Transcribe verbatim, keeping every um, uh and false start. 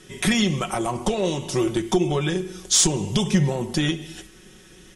crimes à l'encontre des Congolais sont documentés